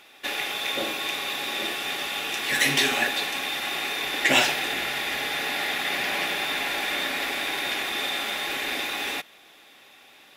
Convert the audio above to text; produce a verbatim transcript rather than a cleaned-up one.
You can do it. Drop it.